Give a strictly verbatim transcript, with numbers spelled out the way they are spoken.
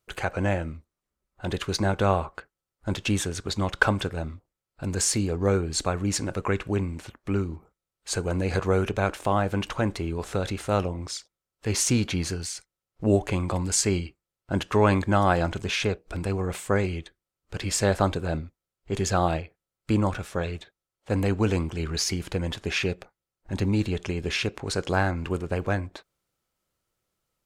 Capernaum. And it was now dark, and Jesus was not come to them, and the sea arose by reason of a great wind that blew. So when they had rowed about five and twenty or thirty furlongs, they see Jesus, walking on the sea, and drawing nigh unto the ship, and they were afraid. But he saith unto them, It is I, be not afraid. Then they willingly received him into the ship, and immediately the ship was at land whither they went.